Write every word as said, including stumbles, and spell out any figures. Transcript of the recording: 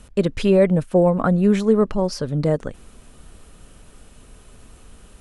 It appeared in a form unusually repulsive and deadly.